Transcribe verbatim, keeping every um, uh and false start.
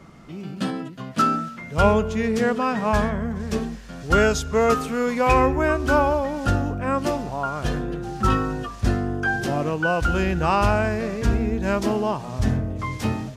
Don't you hear my heart whisper through your window and the line? What a lovely night and the line.